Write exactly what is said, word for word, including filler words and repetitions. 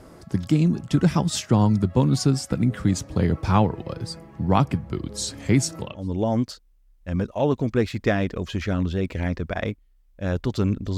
the game due to how strong the bonuses that increased player power was. Rocket Boots, Haste Glove. Ander land, en met alle complexiteit over sociale zekerheid erbij, uh, tot, een, tot